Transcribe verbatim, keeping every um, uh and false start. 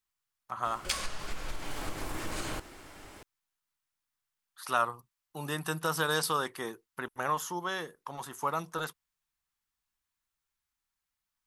Ajá, claro. Un día intenta hacer eso de que primero sube como si fueran tres